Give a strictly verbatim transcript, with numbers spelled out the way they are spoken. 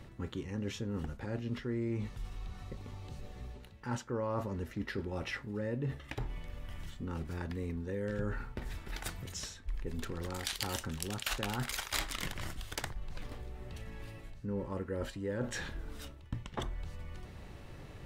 Mikey Anderson on the pageantry. Askarov on the Future Watch Red. It's not a bad name there. Let's get into our last pack on the left stack. No autographs yet.